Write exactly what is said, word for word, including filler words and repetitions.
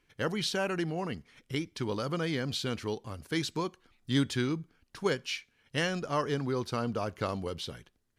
every Saturday morning, eight to eleven a.m. Central on Facebook, YouTube, Twitch, and our in wheel time dot com website.